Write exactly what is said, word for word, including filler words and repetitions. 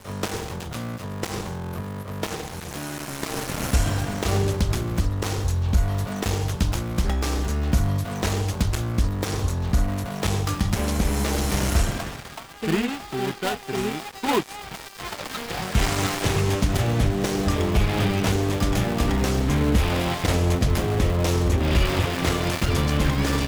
Три фута три плюс.